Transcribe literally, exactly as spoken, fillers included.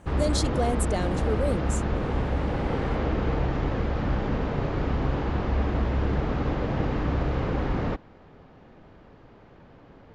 Then she glanced down at her rings.